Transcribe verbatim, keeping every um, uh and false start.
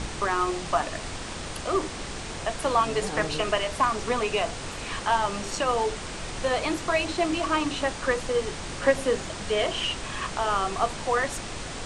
brown butter. Ooh, that's a long description, but it sounds really good. Um, so the inspiration behind Chef Chris's, Chris's dish, um, of course,